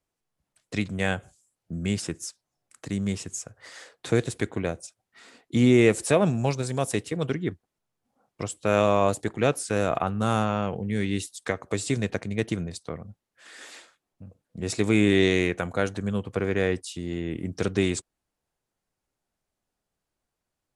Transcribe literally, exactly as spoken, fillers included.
три дня, месяц, три месяца, то это спекуляция. И в целом можно заниматься и тем, и другим. Просто спекуляция, она, у нее есть как позитивные, так и негативные стороны. Если вы там каждую минуту проверяете интердей,